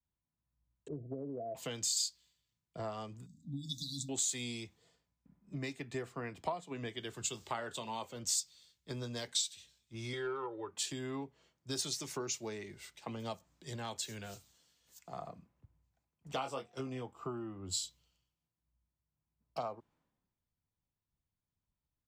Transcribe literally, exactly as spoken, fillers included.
is where the offense um, will see make a difference, possibly make a difference for the Pirates on offense in the next year or two. This is the first wave coming up in Altoona. Um, guys like O'Neal Cruz, uh,